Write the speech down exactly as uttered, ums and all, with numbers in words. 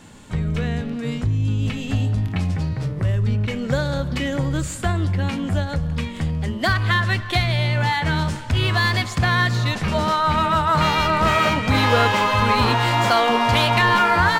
You and me, where we can love till the sun comes up and not have a care at all, even if stars should fall. We were free, so take our